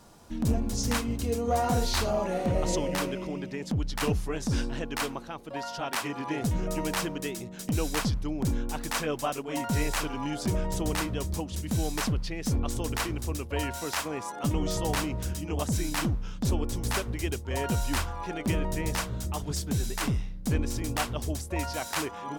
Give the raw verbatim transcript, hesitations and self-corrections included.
Let me see you get a ride, shorty. I saw you in the corner dancing with your girlfriends. I had to build my confidence, try to get it in. You're intimidating, you know what you're doing. I can tell by the way you dance to the music. So I need to approach before I miss my chance. I saw the feeling from the very first glance. I know you saw me, you know I seen you. So a two-step to get a better view. Can I get a dance? I whispered in the ear. Then it seemed like the whole stage got clear.